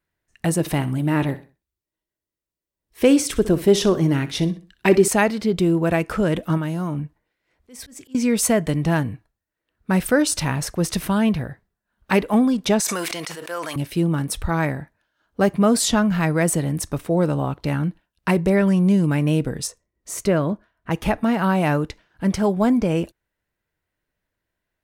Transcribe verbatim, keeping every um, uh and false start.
as a family matter. Faced with official inaction, I decided to do what I could on my own. This was easier said than done. My first task was to find her. I'd only just moved into the building a few months prior. Like most Shanghai residents before the lockdown, I barely knew my neighbors. Still, I kept my eye out until one day